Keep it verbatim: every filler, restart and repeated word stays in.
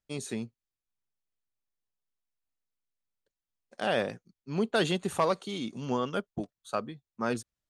Sim, sim. É, muita gente fala que um ano é pouco, sabe? Mas